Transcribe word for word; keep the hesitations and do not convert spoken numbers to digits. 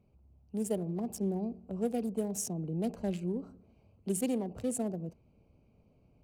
Nous allons maintenant revalider ensemble et mettre à jour les éléments présents dans votre